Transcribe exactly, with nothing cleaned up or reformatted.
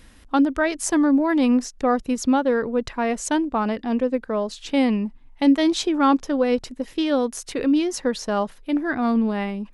On the bright summer mornings, Dorothy's mother would tie a sunbonnet under the girl's chin, and then she romped away to the fields to amuse herself in her own way.